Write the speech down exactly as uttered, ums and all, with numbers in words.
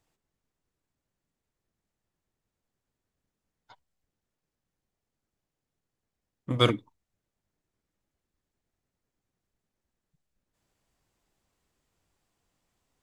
برجر.